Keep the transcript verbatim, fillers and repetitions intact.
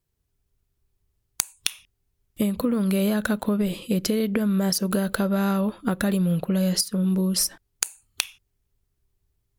Enkulungo eya kakobe eteereddwa mu maaso g'akabaawo akali mu nkula ya sumbuusa.